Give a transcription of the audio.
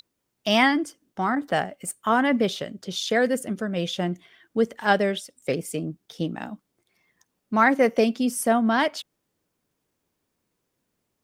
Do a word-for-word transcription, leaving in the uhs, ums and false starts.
And Martha is on a mission to share this information with others facing chemo. Martha, thank you so much.